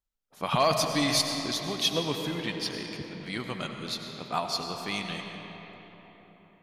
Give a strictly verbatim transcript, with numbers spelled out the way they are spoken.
For Hartebeest is much lower food intake than the other members of Alsa Lafini.